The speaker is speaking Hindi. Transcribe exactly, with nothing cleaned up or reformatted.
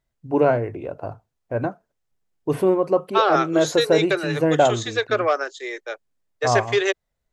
बुरा आइडिया था, है ना। उसमें मतलब कि हाँ, उससे नहीं अननेसेसरी करना चाहिए, चीजें कुछ डाल उसी दी से थी। करवाना चाहिए था। जैसे हाँ फिर